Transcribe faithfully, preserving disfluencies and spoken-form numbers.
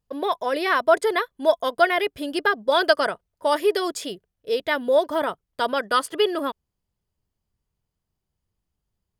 ମୋ' ଅଳିଆ ଆବର୍ଜନା ମୋ' ଅଗଣାରେ ଫିଙ୍ଗିବା ବନ୍ଦ କର, କହିଦଉଛି । ଏଇଟା ମୋ' ଘର, ତମ ଡଷ୍ଟବିନ୍ ନୁହଁ!